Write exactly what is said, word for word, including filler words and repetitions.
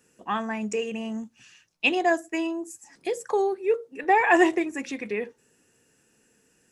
online dating, any of those things, it's cool. You there are other things that you could do.